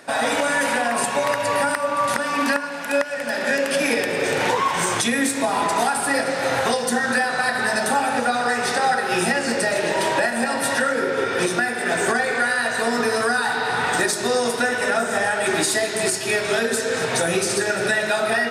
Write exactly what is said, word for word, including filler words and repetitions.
He wears a sports coat, cleaned up good, and a good kid. Juice box. Watch this. Bull turns out back, and then the clock had already started. He hesitated. That helps Drew. He's making a great ride going to the right. This bull's thinking, okay, I need to shake this kid loose. So he's still thinking, okay.